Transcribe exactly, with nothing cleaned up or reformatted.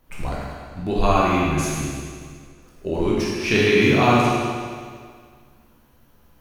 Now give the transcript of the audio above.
Buhari Müslim. Oruç şehri arz.